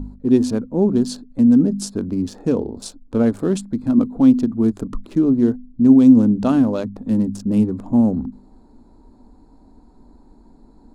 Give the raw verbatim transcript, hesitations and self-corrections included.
It is at Otis, in the midst of these hills, that I first become acquainted with the peculiar New England dialect in its native home.